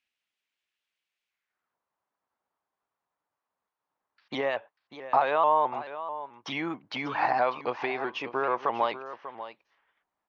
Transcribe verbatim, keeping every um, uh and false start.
Yeah. Yeah. I um. I um. Do you do you have a favorite superhero from like